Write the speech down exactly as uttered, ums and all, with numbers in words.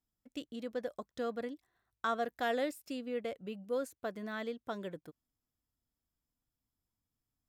രണ്ടായിരത്തിഇരുപത് ഒക്ടോബറിൽ അവർ കളേഴ്സ് ടിവിയുടെ big boss പതിനാലിൽ പങ്കെടുത്തു.